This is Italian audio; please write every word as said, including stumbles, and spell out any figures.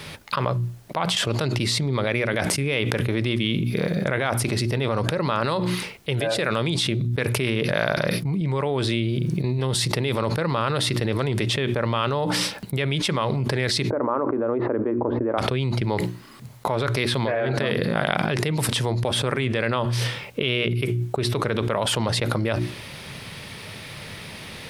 Ah, ma qua ci sono tantissimi magari ragazzi gay, perché vedevi eh, ragazzi che si tenevano per mano e invece eh. erano amici, perché eh, i morosi non si tenevano per mano e si tenevano invece per mano gli amici, ma un tenersi per mano che da noi sarebbe considerato intimo, cosa che insomma certo. ovviamente al tempo faceva un po' sorridere, no? E, e questo credo però insomma sia cambiato.